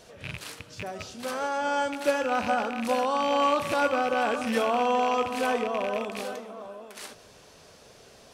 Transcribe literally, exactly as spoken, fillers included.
چشمم برهم ما خبر از یاد نیامد